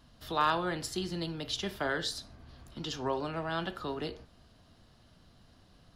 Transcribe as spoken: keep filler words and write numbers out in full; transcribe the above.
flour and seasoning mixture first and just rolling it around to coat it.